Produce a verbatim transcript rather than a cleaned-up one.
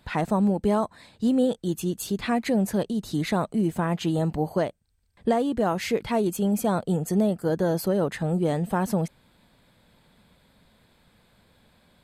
排放目标、移民以及其他政策议题上愈发直言不讳。莱伊表示，他已经向影子内阁的所有成员发送